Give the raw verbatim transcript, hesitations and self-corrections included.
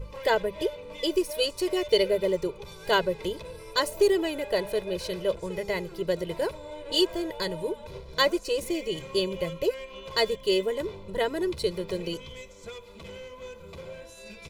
కాబట్టి ఇది స్వేచ్ఛగా తిరగగలదు కాబట్టి అస్థిరమైన కన్ఫర్మేషన్లో ఉండటానికి బదులుగా ఈథేన్ అణువు అది చేసేది ఏమిటంటే అది కేవలం భ్రమణం చెందుతుంది.